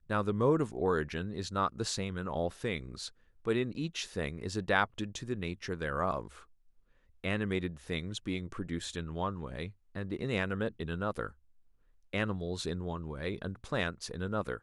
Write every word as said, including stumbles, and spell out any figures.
Now the mode of origin is not the same in all things, but in each thing is adapted to the nature thereof, animated things being produced in one way, and inanimate in another, animals in one way, and plants in another.